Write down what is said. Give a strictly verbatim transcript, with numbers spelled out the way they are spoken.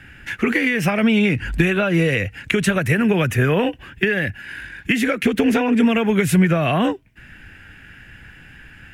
그렇게 예, 사람이 뇌가 예, 교차가 되는 것 같아요. 예, 이 시각 교통 상황 좀 알아보겠습니다.